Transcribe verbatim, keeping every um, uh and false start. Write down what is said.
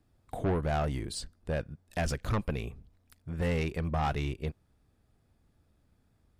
core values that as a company they embody in